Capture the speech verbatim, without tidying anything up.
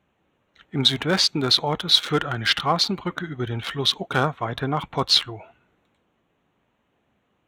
Im Südwesten des Ortes führt eine Straßenbrücke über den Fluss Ucker weiter nach Potzlow.